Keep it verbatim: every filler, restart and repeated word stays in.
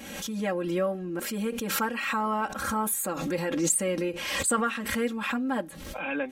كيا، واليوم في هيك فرحة خاصة بهالرسالة. صباح الخير محمد. أهلا